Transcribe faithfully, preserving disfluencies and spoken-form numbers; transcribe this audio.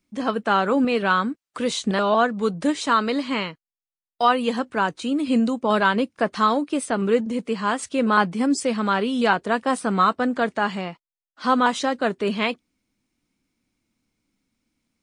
अवतारों में राम, कृष्ण और बुद्ध शामिल हैं और यह प्राचीन हिंदू पौराणिक कथाओं के समृद्ध इतिहास के माध्यम से हमारी यात्रा का समापन करता है। हम आशा करते हैं